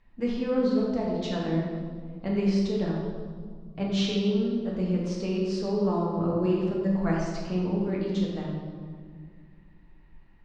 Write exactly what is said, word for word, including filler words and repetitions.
The heroes looked at each other, and they stood up, and shame that they had stayed so long away from the quest came over each of them.